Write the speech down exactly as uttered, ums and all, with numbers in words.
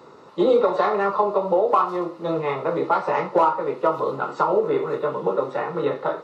Dĩ nhiên Cộng sản Việt Nam không công bố bao nhiêu ngân hàng đã bị phá sản qua cái việc cho mượn nợ xấu, vì vấn đề cho mượn bất động sản. Bây giờ